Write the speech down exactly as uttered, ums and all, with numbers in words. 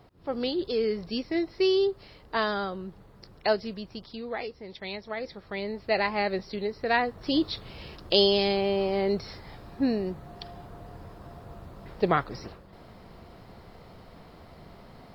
for me is decency, um, L G B T Q rights and trans rights for friends that I have and students that I teach, and hmm, democracy.